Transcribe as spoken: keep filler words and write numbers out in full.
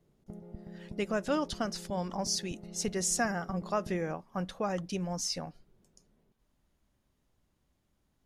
Les graveurs transforment ensuite ces dessins en gravures en trois dimensions.